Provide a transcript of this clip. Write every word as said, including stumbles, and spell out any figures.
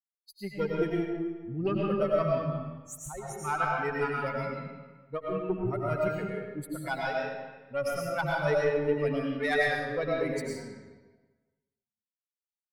श्री गद्देले मुलनपटकमा स्थायी स्मारक निर्माण गर्ने र उनको घर नजिकै पुस्तकालय र सङ्ग्रहालय खोल्ने पनि प्रयास गरिरहेछन्।